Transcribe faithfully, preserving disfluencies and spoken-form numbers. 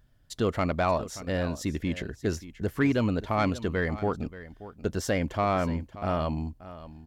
still trying to balance trying to and balance see the future, because the, the freedom and the time is still very important. But at the same time, um,